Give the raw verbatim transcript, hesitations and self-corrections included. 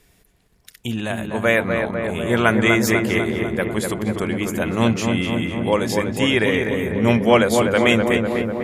Il, il governo, governo irlandese, irlandese che da questo punto di vista non ci vuole sentire, non vuole assolutamente